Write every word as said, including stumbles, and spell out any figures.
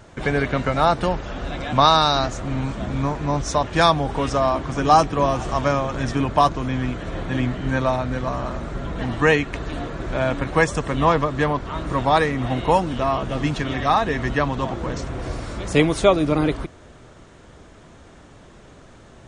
Difendere il campionato, ma no, non sappiamo cosa, cosa l'altro aveva sviluppato nel, nella, nella, nel break. Eh, per questo per noi dobbiamo provare in Hong Kong da, da vincere le gare e vediamo dopo questo. Sei emozionato di tornare qui?